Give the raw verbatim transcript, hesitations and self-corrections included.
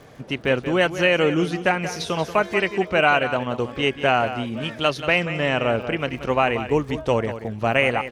Per due a zero i lusitani si sono fatti recuperare da una doppietta di Niklas Benner prima di trovare il gol vittoria con Varela.